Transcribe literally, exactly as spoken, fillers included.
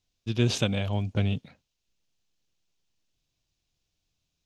じでしたね、本当に。